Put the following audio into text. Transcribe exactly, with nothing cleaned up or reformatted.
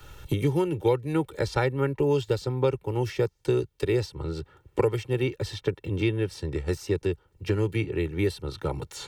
یِہُنٛد گۄڈٕنیُک اٮ۪ساینمنٹ اوس دسمبر کنوُہ شیتھ تہٕ ترٛےٚ ہَس منٛز پروبیشنری اسسٹنٹ انجینئر سٕنٛدِ حیثیتہٕ جنوٗبی ریلوییَس منٛز گٲمٕژ۔